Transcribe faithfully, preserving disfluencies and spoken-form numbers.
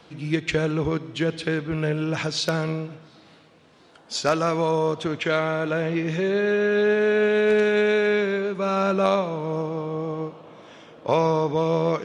یک الحجت ابن الحسن صلواتک علیه و علی آبائه